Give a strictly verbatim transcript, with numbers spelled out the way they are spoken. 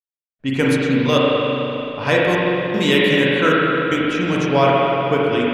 becomes too low. A hypovolemia can occur due to too much water quickly